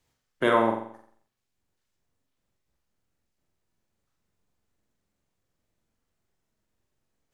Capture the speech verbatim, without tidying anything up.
Pero